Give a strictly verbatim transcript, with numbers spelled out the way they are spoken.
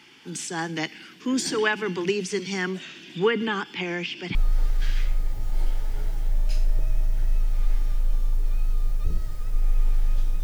Son, that whosoever believes in him would not perish, but